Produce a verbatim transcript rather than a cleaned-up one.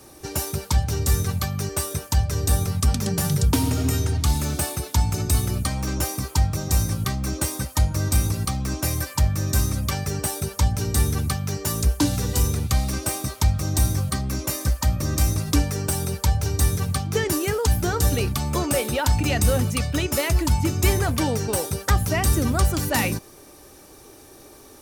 Criador de playbacks de Pernambuco. Acesse o nosso site